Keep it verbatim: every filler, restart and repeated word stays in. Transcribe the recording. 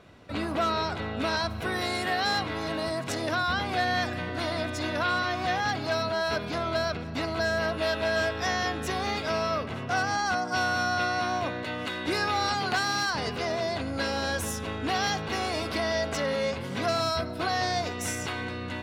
You are my freedom. You lift you higher, lift you higher. Your love, your love, your love never ending. Oh, oh, oh. You are alive in us. Nothing can take your place.